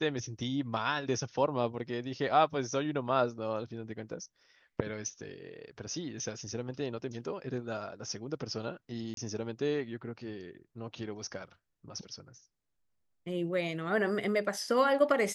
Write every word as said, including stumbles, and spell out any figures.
me sentí mal de esa forma, porque dije, ah, pues soy uno más, ¿no? Al final de cuentas. Pero este, pero sí, o sea, sinceramente no te miento, eres la, la segunda persona y sinceramente yo creo que no quiero buscar más personas. Y bueno, bueno, me, me pasó algo parecido.